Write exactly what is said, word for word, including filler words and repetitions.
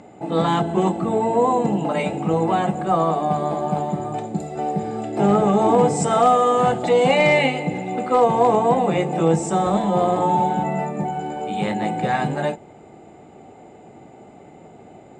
labuhku mring keluarga dosa dek kowe dosa yen kang